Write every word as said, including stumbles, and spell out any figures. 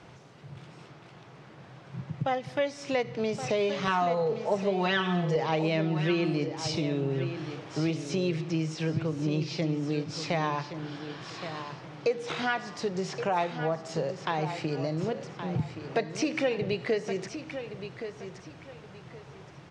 Well, first let me say how overwhelmed I am really to receive this recognition, which uh, it's hard to describe what uh, I feel, and what particularly because it